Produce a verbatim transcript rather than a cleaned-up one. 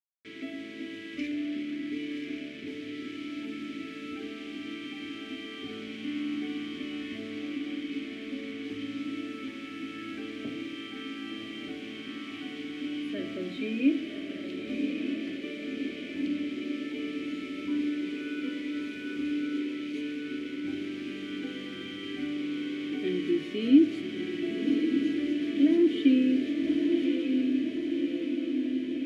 Circle G. And this is